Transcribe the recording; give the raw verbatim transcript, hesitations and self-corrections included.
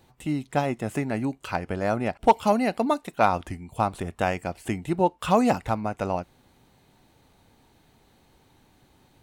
ที่ใกล้จะสิ้นอายุไขไปแล้วเนี่ยพวกเขาเนี่ยก็มักจะกล่าวถึงความเสียใจกับสิ่งที่พวกเขาอยากทำมาตลอด